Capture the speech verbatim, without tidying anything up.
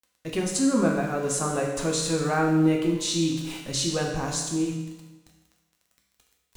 I can still remember how the sunlight touched her round neck and cheek as she went past me.